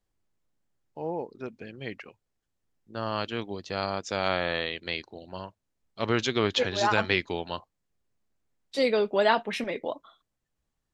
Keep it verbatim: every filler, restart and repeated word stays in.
哦，在北美洲。那这个国家在美国吗？啊，不是，这个城市在这个国家美国吗？这个国家不是美国。